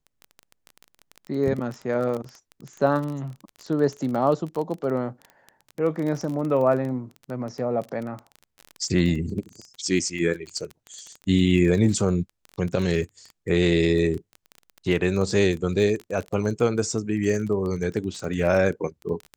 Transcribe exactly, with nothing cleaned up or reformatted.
Sí, demasiados. Están subestimados un poco, pero creo que en ese mundo valen demasiado la pena. Sí, sí, sí, Denilson. Y Denilson, cuéntame, eh, ¿quieres, no sé, dónde, actualmente dónde estás viviendo, dónde te gustaría de pronto